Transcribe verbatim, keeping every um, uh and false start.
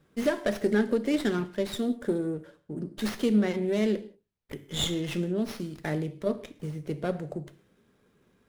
bizarre parce que d'un côté, j'ai l'impression que tout ce qui est manuel, je, je me demande si à l'époque, ils n'étaient pas beaucoup